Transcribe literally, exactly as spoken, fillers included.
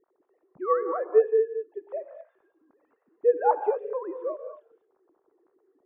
During my visit to Texas, is not usually so.